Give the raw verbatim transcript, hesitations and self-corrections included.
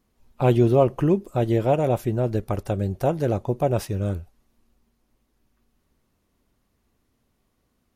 Ayudó al club a llegar a la final departamental de la Copa Nacional.